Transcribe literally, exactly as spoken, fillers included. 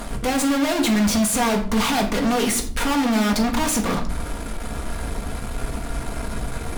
There's an arrangement inside the head that makes promenade impossible.